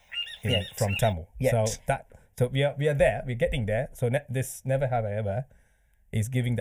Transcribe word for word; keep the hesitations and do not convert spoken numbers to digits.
in, Yet. from Tamil. Yet. So that so we are we are there. We're getting there. So ne- this never have I ever is giving